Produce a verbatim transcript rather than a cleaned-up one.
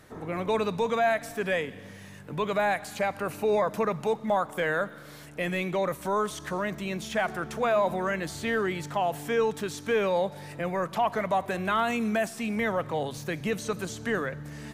We're going to go to the book of Acts today. The book of Acts, chapter four. Put a bookmark there. And then go to First Corinthians chapter twelve. We're in a series called Fill to Spill, and we're talking about the nine messy miracles, the gifts of the Spirit.